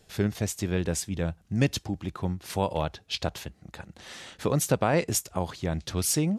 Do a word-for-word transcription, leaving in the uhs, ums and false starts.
Filmfestival, das wieder mit Publikum vor Ort stattfinden kann. Für uns dabei ist auch Jan Tussing.